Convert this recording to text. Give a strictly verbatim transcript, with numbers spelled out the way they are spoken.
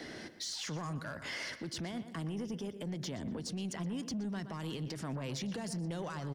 stronger, which meant I needed to get in the gym, which means I needed to move my body in different ways. You guys know I